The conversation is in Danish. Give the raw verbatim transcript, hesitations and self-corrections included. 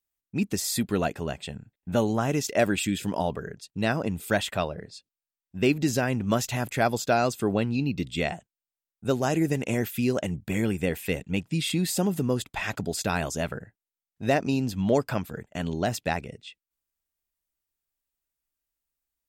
Meet the Superlight Collection, the lightest ever shoes from Allbirds, now in fresh colors. They've designed must-have travel styles for when you need to jet. The lighter-than-air feel and barely-there fit make these shoes some of the most packable styles ever. That means more comfort and less baggage.